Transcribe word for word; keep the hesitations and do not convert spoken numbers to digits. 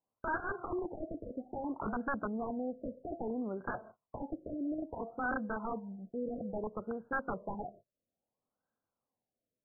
पाकिस्तान में पाकिस्तान अभी तो दुनिया में सबसे करीन मुल्क है। पाकिस्तान में फॉस्फोरस बहुत बड़े फकीर से सकता है।